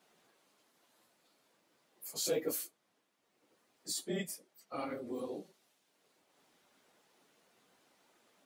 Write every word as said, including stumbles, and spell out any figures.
For sake of speed, I will